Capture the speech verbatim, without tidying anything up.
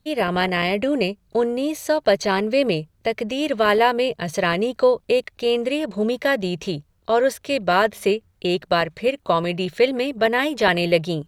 We Ramanaidu ने उन्नीस सौ पचानवे में तकदीरवाला में असरानी को एक केंद्रीय भूमिका दी थी और उसके बाद से एक बार फिर कॉमेडी फिल्में बनाई जाने लगीं।